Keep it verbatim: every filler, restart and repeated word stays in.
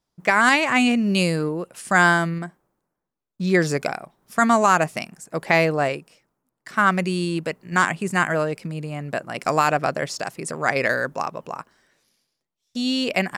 guy I knew from years ago, from a lot of things, okay? Like comedy, but not, he's not really a comedian, but like a lot of other stuff. He's a writer, blah, blah, blah. He, and